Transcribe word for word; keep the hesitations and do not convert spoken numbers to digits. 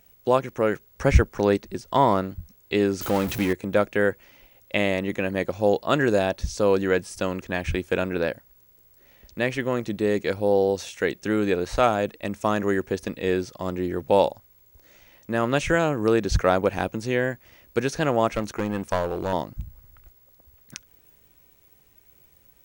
blockage pr pressure plate is on is going to be your conductor, and you're going to make a hole under that so your redstone can actually fit under there. Next, you're going to dig a hole straight through the other side and find where your piston is under your wall. Now, I'm not sure how to really describe what happens here, but just kind of watch on screen and follow along.